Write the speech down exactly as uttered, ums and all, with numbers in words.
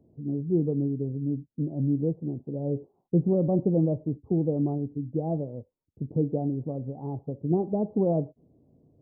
there's new, but maybe there's a new, a new listener today. It's where a bunch of investors pool their money together to take down these larger assets. And that, that's where I've